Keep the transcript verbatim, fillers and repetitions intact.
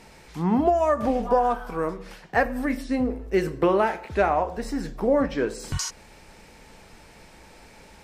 Marble bathroom. Everything is blacked out. This is gorgeous.